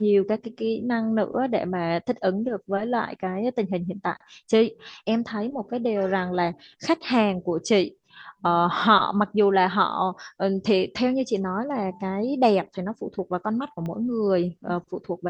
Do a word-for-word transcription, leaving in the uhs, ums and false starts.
nhiều các cái kỹ năng nữa để mà thích ứng được với lại cái tình hình hiện tại. Chị em thấy một cái điều rằng là khách hàng của chị, ờ, họ mặc dù là họ ừ, thì theo như chị nói là cái đẹp thì nó phụ thuộc vào con mắt của mỗi người, ờ, phụ thuộc